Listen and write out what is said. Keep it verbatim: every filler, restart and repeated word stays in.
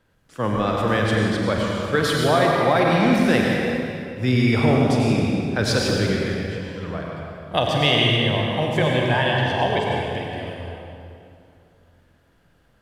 from uh, from answering this question. Chris, why why do you think the home team has such a big advantage in the Ryder Cup? Well, to me, you know, home field advantage has always been a big deal.